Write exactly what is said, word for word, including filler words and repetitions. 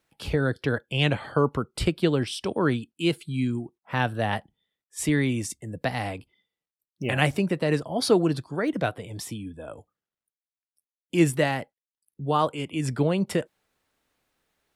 character and her particular story if you have that series in the bag. Yeah. And I think that that is also what is great about the M C U, though, is that while it is going to